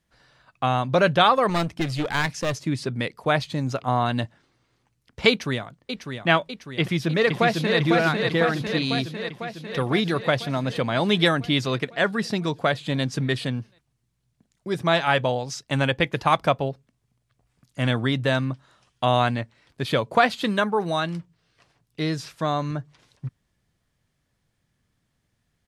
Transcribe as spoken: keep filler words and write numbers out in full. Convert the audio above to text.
Um, but a dollar a month gives you access to submit questions on Patreon. Patreon. Now, Patreon. if you submit a if question, submit I do question, not guarantee question, to read your question on the show. My only guarantee is to look at every single question and submission with my eyeballs, and then I pick the top couple, and I read them on the show. Question number one is from